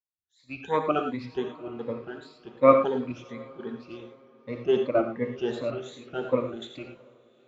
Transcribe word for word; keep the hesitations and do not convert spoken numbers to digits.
Srikakulam district ఉంది కదా friends. Srikakulam district గురించి అయితే ఇక్కడ అప్డేట్ చేశారు. శ్రీకాకుళం డిస్ట్రిక్ట్